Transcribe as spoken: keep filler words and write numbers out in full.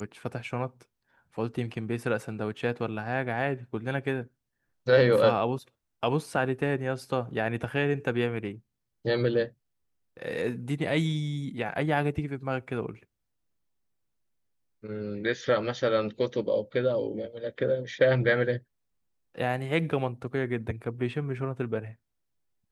كنتش فاتح شنط، فقلت يمكن بيسرق سندوتشات ولا حاجة، عادي كلنا كده. ايوه. فابص ابص عليه تاني يا اسطى، يعني تخيل انت بيعمل ايه. يعمل ايه؟ اديني اي يعني اي حاجة تيجي في دماغك كده قول لي. مم، بيسرق مثلا كتب او كده، او بيعمل إيه كده، مش فاهم بيعمل ايه. يعني حجة منطقية جدا، كان بيشم شنط البنات.